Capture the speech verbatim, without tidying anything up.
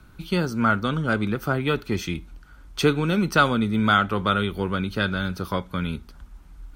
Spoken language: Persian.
یکی از مردان قبیله فریاد کشید: چگونه می توانید این مرد را برای قربانی کردن انتخاب کنید؟